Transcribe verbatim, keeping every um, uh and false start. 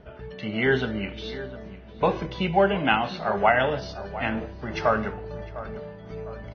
to years of use. Both the keyboard and mouse are wireless and rechargeable.